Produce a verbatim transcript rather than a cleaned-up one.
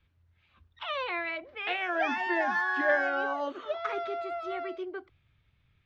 Aaron Fitzgerald! Aaron Fitzgerald! I get to see everything before